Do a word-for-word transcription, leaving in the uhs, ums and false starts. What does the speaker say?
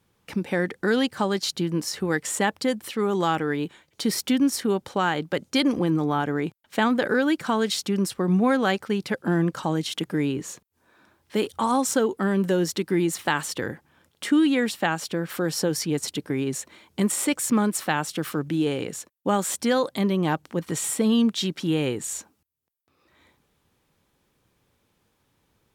compared early college students who were accepted through a lottery to students who applied but didn't win the lottery, found that early college students were more likely to earn college degrees. They also earned those degrees faster, two years faster for associate's degrees and six months faster for B As, while still ending up with the same G P As.